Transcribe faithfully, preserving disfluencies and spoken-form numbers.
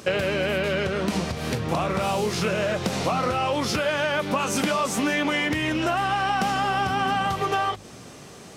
Пора уже, пора уже по звездным именам.